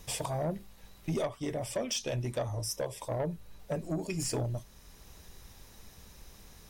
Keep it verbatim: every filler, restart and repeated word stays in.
Hausdorffraum, wie auch jeder vollständige Hausdorffraum, ein Urisono.